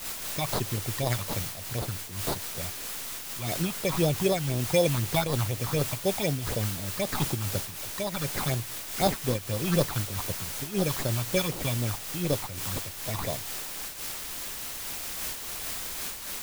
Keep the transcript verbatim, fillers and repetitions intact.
kaksi pilkku kahdeksan prosenttiyksikköä. Ja nyt tosiaan tilanne on kolmen kärjen osalta se, että kokoomus on kaksikymmentä pilkku kahdeksan, S D P on yhdeksäntoista pilkku yhdeksän ja perussuomalaiset yhdeksäntoista tasan.